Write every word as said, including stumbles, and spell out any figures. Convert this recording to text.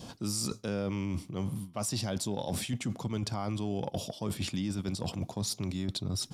ist, ähm, was ich halt so auf YouTube-Kommentaren so auch häufig lese, wenn es auch um Kosten geht. Das